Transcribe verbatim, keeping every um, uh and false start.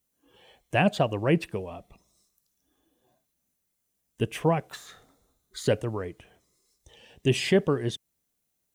That's how the rates go up. The trucks set the rate. The shipper is